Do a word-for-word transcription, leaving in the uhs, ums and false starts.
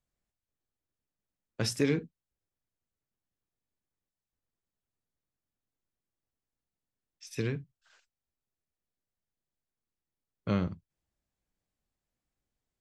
あ、してる？してる？うん。